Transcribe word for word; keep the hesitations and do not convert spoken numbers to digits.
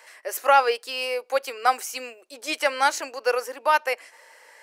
справи, які потім нам всім і дітям нашим буде розгрібати